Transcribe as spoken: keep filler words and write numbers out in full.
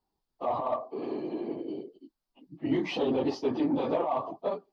daha e, büyük şeyler istediğimde de rahatlıkla